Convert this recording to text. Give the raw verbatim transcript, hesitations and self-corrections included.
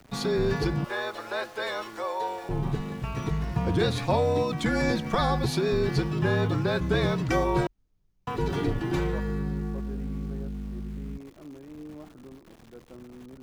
promises and never let them go. Just hold to his promises and never let them go.